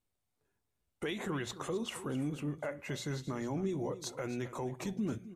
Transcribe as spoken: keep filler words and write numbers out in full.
Baker is close friends with actresses Naomi Watts and Nicole Kidman.